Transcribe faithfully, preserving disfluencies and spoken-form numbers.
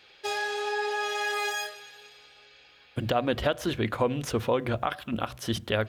Und damit herzlich willkommen zur Folge achtundachtzig der